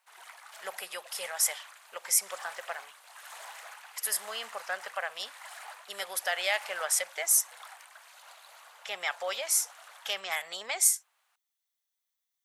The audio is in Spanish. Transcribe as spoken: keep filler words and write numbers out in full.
lo que yo quiero hacer, lo que es importante para mí. Esto es muy importante para mí y me gustaría que lo aceptes, que me apoyes, que me animes